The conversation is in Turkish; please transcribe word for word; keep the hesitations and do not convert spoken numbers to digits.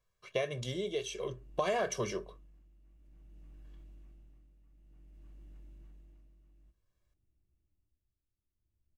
Yani giyi geç. O bayağı çocuk.